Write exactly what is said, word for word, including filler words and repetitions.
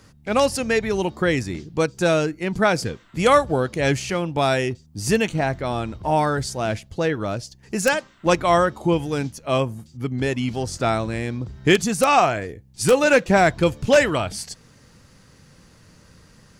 and also maybe a little crazy, but uh, impressive. The artwork, as shown by Zinnickhack on r slash playrust, is that like our equivalent of the medieval style name? It is I, Zinnickhack of Playrust.